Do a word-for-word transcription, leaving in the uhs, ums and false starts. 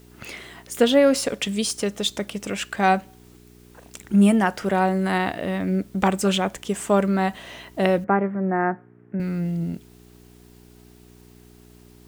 Zdarzają się oczywiście też takie troszkę nienaturalne, bardzo rzadkie formy barwne